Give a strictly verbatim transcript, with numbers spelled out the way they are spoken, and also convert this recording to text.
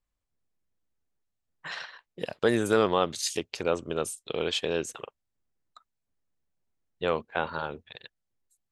Ya ben izlemem abi, çilek, kiraz, biraz öyle şeyler izlemem. Yok ha abi.